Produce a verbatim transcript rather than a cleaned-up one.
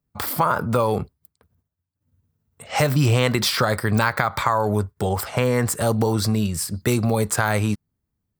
Font, though, heavy-handed striker, knockout power with both hands, elbows, knees. Big Muay Thai. He